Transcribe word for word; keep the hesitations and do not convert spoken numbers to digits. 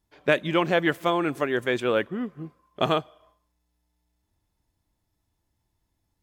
That you don't have your phone in front of your face, you're like, uh-huh.